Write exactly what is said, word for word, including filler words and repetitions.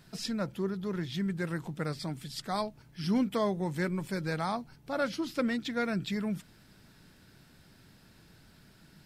assinatura do regime de recuperação fiscal junto ao governo federal para justamente garantir um